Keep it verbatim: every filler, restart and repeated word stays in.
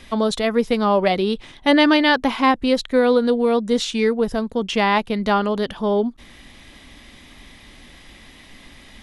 almost everything already, and am I not the happiest girl in the world this year with Uncle Jack and Donald at home?